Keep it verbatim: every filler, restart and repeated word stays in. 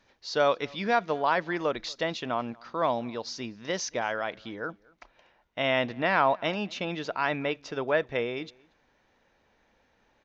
So if you have the Live Reload extension on Chrome, you'll see this guy right here. And now any changes I make to the web page